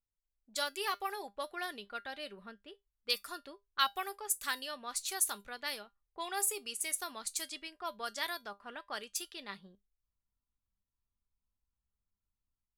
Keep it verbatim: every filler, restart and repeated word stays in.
ଯଦି ଆପଣ ଉପକୂଳ ନିକଟରେ ରୁହନ୍ତି, ଦେଖନ୍ତୁ ଆପଣଙ୍କ ସ୍ଥାନୀୟ ମତ୍ସ୍ୟ ସମ୍ପ୍ରଦାୟ କୌଣସି ବିଶେଷ ମତ୍ସ୍ୟଜୀବୀଙ୍କ ବଜାର ଦଖଲ କରିଛି କି ନାହିଁ।